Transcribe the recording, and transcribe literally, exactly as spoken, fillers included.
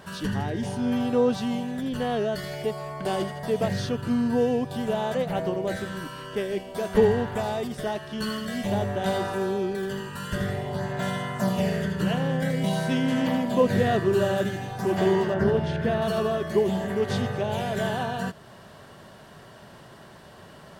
支配水の陣になって泣いて馬食を切られ後の祭り結果後悔先に立たず Lazy vocabulary 言葉の力は語彙の力